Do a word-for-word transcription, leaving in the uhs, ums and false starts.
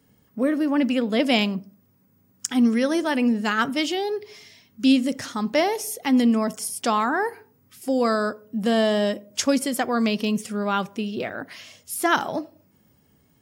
where do we want to be living? And really letting that vision be the compass and the North Star for the choices that we're making throughout the year. So